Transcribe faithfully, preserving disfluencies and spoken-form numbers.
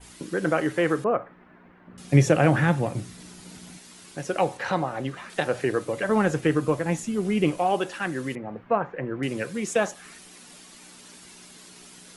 written about your favorite book. And he said, I don't have one. I said, oh, come on, you have to have a favorite book. Everyone has a favorite book. And I see you reading all the time. You're reading on the bus and you're reading at recess.